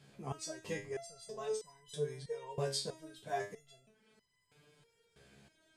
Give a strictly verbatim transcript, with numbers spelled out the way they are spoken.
an onside kick against us the last time, so he's got all that stuff in his package.